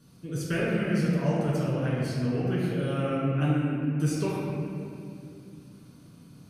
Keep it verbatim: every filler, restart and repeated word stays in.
Spijt genoeg is het altijd wel ergens nodig. Uh, en het is toch